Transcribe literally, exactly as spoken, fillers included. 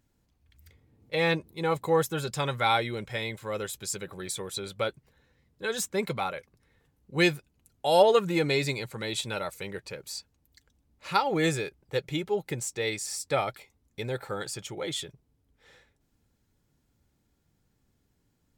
And, you know, of course, there's a ton of value in paying for other specific resources, but, you know, just think about it. With all of the amazing information at our fingertips, how is it that people can stay stuck in their current situation?